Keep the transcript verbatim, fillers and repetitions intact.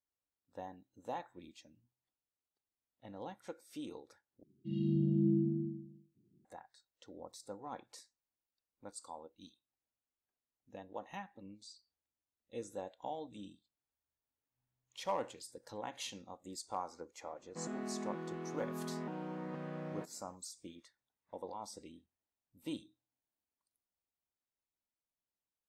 then that region, an electric field that towards the right, let's call it E. Then what happens is that all the charges, the collection of these positive charges, will start to drift with some speed or velocity v.